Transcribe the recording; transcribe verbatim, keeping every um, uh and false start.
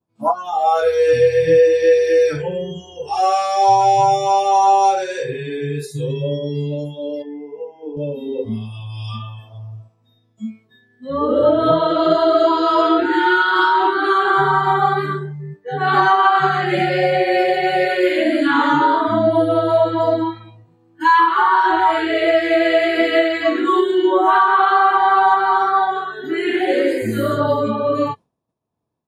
Hare Ho, Hare Soha. Om Namah Hare Namo, Hare Soha.